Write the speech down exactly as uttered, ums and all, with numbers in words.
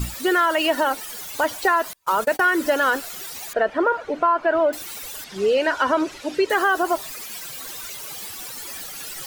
जनालयः पश्चात् आगतान् जनान् प्रथमम् उपाकरोत्, येन अहं कुपितः अभवम्।